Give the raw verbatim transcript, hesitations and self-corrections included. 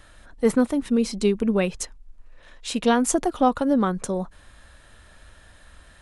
There's nothing for me to do but wait. She glanced at the clock on the mantel.